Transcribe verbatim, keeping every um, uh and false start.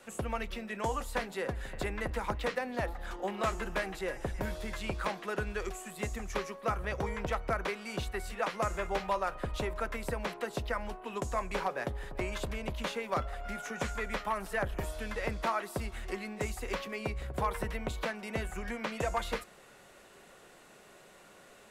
Müslüman ikindi ne olur sence? Cenneti hak edenler onlardır bence. Mülteci kamplarında öksüz yetim çocuklar ve oyuncaklar belli işte, silahlar ve bombalar. Şefkate ise muhtaç iken mutluluktan bir haber. Değişmeyen iki şey var, bir çocuk ve bir panzer. Üstünde entarisi, elinde ise ekmeği. Farz edilmiş kendine zulüm ile baş et.